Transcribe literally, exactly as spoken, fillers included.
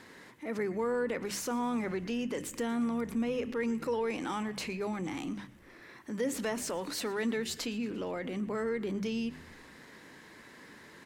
Every word, every song, every deed that's done, Lord, may it bring glory and honor to your name. This vessel surrenders to you, Lord, in word, in deed,